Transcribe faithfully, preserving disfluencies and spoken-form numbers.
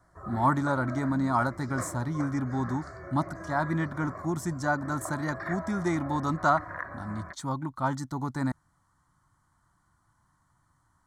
Modular ಅಡ್ಗೆ ಮನೆಯ ಅಳತೆಗಳು ಸರಿ ಇಲ್ದಿರ್ಬೋದು ಮತ್ತು ಕ್ಯಾಬಿನೆಟ್ಗಳು ಕೂರ್ಸಿದ ಜಾಗದಲ್ಲಿ ಸರಿಯಾಗಿ ಕೂತಿಲ್ದೇ ಇರ್ಬೋದು ಅಂತ ನಾನು ನಿಜವಾಗ್ಲೂ ಕಾಳಜಿ ತಗೋತೇನೆ.